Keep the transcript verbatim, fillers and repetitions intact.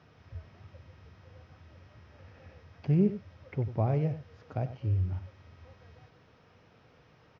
ты тупая скотина